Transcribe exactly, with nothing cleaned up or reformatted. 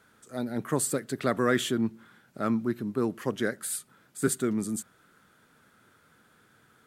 and, and cross-sector collaboration, um, we can build projects, systems and